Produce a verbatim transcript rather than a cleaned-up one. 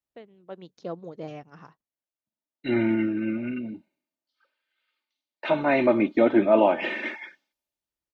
เป็นบะหมี่เกี๊ยวหมูแดงอะค่ะอืมทำไมบะหมี่เกี๊ยวถึงอร่อย